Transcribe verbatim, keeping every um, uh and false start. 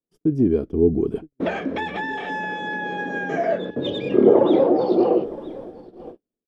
девяносто девятого года.